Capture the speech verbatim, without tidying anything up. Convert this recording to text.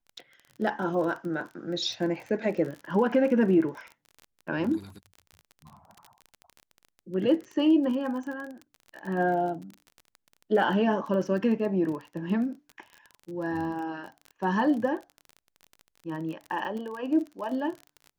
لا هو ما مش هنحسبها كده، هو كده كده بيروح تمام. كده كده وليتس سي ان هي مثلا آه لا هي خلاص هو كده كده بيروح تمام. و فهل ده يعني اقل واجب ولا